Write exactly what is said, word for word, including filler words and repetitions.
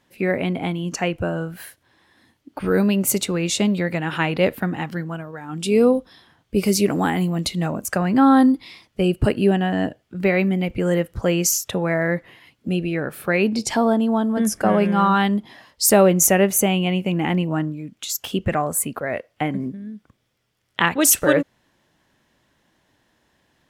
If you're in any type of grooming situation, you're going to hide it from everyone around you because you don't want anyone to know what's going on. They've put you in a very manipulative place to where maybe you're afraid to tell anyone what's mm-hmm. going on. So instead of saying anything to anyone, you just keep it all a secret and mm-hmm. act Which spur-